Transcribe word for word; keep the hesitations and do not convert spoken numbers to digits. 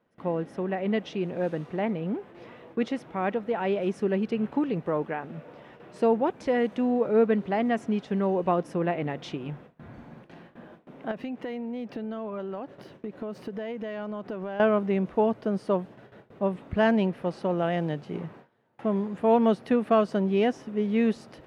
called Solar Energy in Urban Planning, which is part of the I A A Solar Heating and Cooling Program. So what uh, do urban planners need to know about solar energy? I think they need to know a lot, because today they are not aware of the importance of, of planning for solar energy. From, for almost two thousand years we used